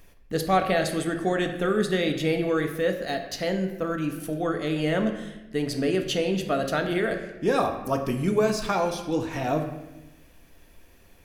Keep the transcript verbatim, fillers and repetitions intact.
This podcast was recorded Thursday, January fifth at ten thirty-four a.m. Things may have changed by the time you hear it. Yeah, like the U S House will have